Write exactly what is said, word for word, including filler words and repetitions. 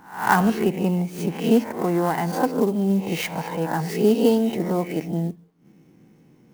Амал гэдэг нь сэтгэл буюу амьсгал төрөмний тийш болохыг амсгийн чөлөө гэлнэ.